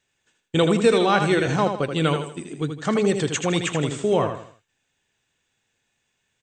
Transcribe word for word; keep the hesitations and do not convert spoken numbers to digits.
You know, we did a lot here to help, but, you know, we're coming into twenty twenty-four.